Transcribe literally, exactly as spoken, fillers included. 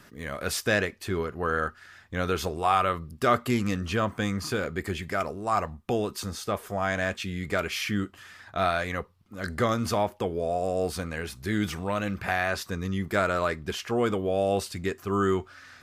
you know, aesthetic to it where, you know, there's a lot of ducking and jumping so, because you got a lot of bullets and stuff flying at you. You got to shoot, uh, you know, guns off the walls, and there's dudes running past, and then you've got to like destroy the walls to get through.